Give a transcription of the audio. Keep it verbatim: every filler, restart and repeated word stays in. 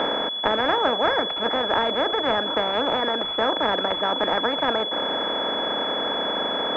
I don't know, it worked, because I did the damn thing, and I'm so proud of myself, and every time I...